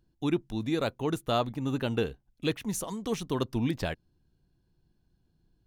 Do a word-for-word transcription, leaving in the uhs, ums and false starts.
ഒരു പുതിയ റെക്കോഡ് സ്ഥാപിക്കുന്നത് കണ്ട് ലക്ഷ്മി സന്തോഷത്തോടെ തുള്ളിച്ചാടി.